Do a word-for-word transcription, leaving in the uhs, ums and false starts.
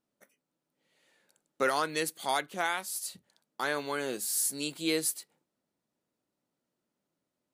But on this podcast, I am one of the sneakiest